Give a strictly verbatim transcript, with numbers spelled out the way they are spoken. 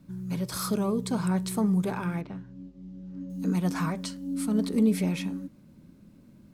met het grote hart van Moeder Aarde en met het hart van het universum.